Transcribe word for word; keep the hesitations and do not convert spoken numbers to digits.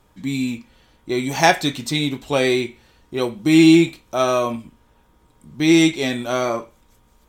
be, you know, you have to continue to play, you know, big, um, big and uh,